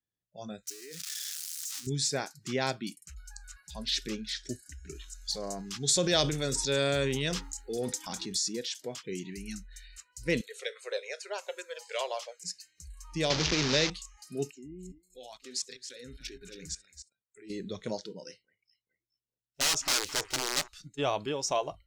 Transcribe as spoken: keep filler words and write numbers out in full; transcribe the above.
Og han heter Moussa Diaby. Han springer fort, bror. Så Moussa Diaby på venstre vingen, og Hakim Ziyech på høyre vingen. Veldig fornøyd med fordelingen. Jeg tror det her kan bli et veldig bra lag, faktisk. Diaby på innlegg, mot og Hakim strekker seg inn, skyter det lengst, lengst. Fordi du har ikke valgt noen av de. Jeg har skrevet opp Diaby og Salah.